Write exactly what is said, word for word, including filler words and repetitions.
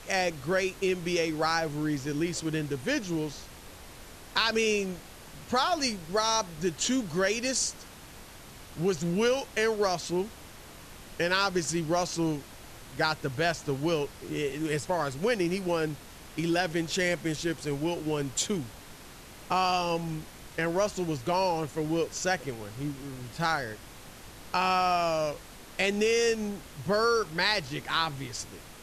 at great N B A rivalries, at least with individuals, I mean, probably, Rob, the two greatest was Wilt and Russell. And obviously Russell got the best of Wilt as far as winning. He won eleven championships and Wilt won two. Um, and Russell was gone for Wilt's second one. He retired. Uh, and then Bird Magic, obviously.